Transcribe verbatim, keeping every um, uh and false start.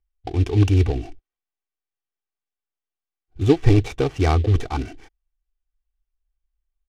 und Umgebung. So fängt das Jahr gut an.